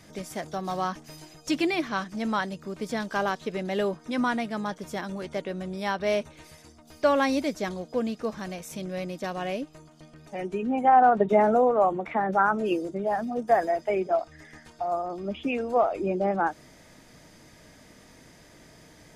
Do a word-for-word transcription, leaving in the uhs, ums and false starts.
တင်ဆက်သွားမှာပါဒီကနေ့ဟာမြန်မာနှစ်ကူတကြံကာလဖြစ်ပေမဲ့လို့မြန်မာနိုင်ငံမှာတကြံအငွေအသက်တွေမမြင်ရပဲတော်လိုင်းရေးတကြံကိုကိုနီကိုဟန်နဲ့ဆင်နွှဲနေကြပါတယ်ဒီနေ့ကတော့တကြံလို့တော့မခံစားမိဘူးတကြံအငွေအသက်လည်းတိတ်တော့အာမရှိဘူးပေါ့ရင်ထဲမှာ